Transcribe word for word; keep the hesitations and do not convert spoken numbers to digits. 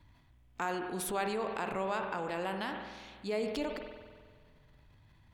al usuario arroba auralana y ahí quiero que